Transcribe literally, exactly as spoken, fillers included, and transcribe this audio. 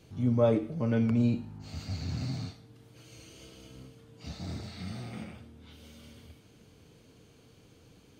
You might want to meet